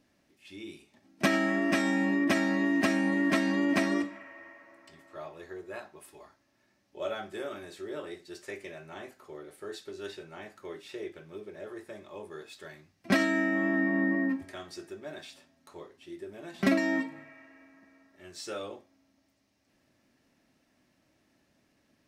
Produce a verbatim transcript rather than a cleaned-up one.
G. You've probably heard that before. What I'm doing is really just taking a ninth chord, a first position ninth chord shape, and moving everything over a string. It becomes a diminished chord, G diminished. And so